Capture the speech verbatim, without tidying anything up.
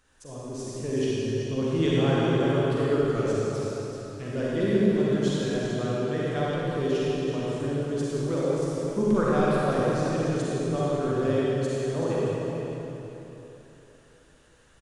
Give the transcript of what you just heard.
On this occasion, though he and I were never dear cousins, and I gave him to understand that I would make application to my friend Mister Willis, who perhaps by his interest in Doctor Hay and Mister Elliot